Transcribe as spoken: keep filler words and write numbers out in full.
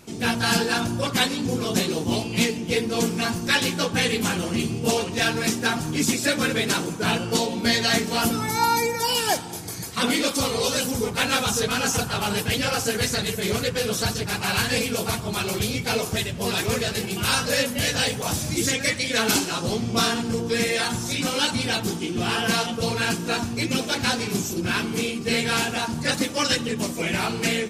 Catalán, porque ninguno de los dos entiendo nada. Carlito Pérez y Manolín ya no están. Y si se vuelven a juntar, pues me da igual. Amigos todos los del fútbol, carnaval, Semana Santa, Valdepeña, la cerveza, ni Feijóo, ni Pedro Sánchez, catalanes y los vascos, Manolín y Carlos Pérez, por la gloria de mi madre, me da igual. Dicen que tirarán la bomba nuclear, si no la tira Putin lo hará Donald Trump, y pronto a Cádiz un tsunami llegará, ya estoy por dentro y por fuera me